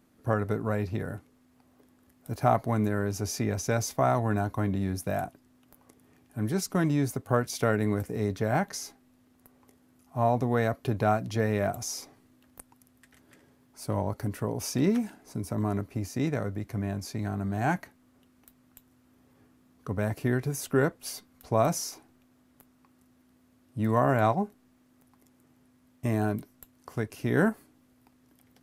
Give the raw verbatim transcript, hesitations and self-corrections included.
part of it right here. The top one there is a C S S file. We're not going to use that. I'm just going to use the part starting with Ajax all the way up to .js. So I'll Control C. Since I'm on a P C, that would be Command C on a Mac. Go back here to scripts, plus U R L, and click here,